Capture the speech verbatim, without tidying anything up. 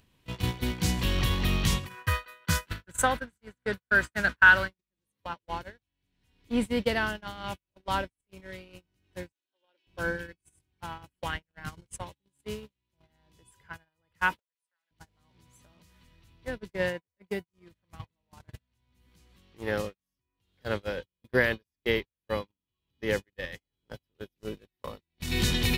The Salton Sea is good for stand-up paddling because it's flat water. Easy to get on and off, a lot of scenery, there's a lot of birds uh, flying around the Salton Sea, and it's kind of like half surrounded by mountains, so you have a good, a good view from out in the water. You know, it's kind of a grand escape from the everyday. That's, that's really good fun.